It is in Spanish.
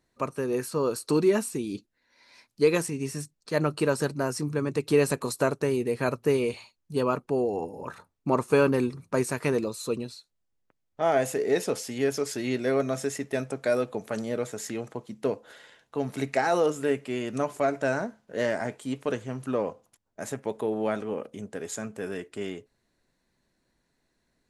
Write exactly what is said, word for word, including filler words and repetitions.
aparte de eso estudias y llegas y dices, ya no quiero hacer nada, simplemente quieres acostarte y dejarte llevar por Morfeo en el paisaje de los sueños. Ah, ese, eso sí, eso sí. Luego no sé si te han tocado compañeros así un poquito complicados de que no falta. ¿Ah? Eh, aquí, por ejemplo, hace poco hubo algo interesante de que